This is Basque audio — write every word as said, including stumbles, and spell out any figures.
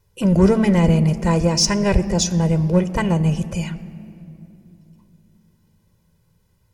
ingurumenaren eta jasangarritasunaren bueltan lan egitea.